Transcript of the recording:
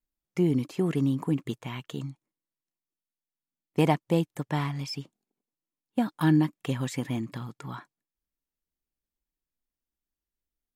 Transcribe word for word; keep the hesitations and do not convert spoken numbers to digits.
Tyynyt juuri niin kuin pitääkin. Vedä peitto päällesi ja anna kehosi rentoutua.